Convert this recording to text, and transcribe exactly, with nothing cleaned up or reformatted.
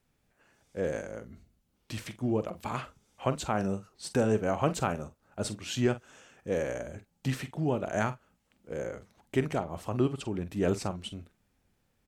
øh, de figurer, der var håndtegnet, stadig være håndtegnet. Altså som du siger, øh, de figurer, der er øh, genganger fra Nødpatruljen, de er alle sammen sådan